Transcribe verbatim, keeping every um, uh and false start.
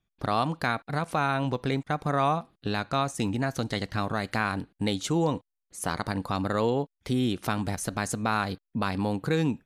พร้อมกับรับฟังบทเพลงเพราะๆแล้วก็สิ่งที่น่าสนใจจากทางรายการในช่วงสารพันความรู้ที่ฟังแบบสบายๆบ่ายโมงครึ่ง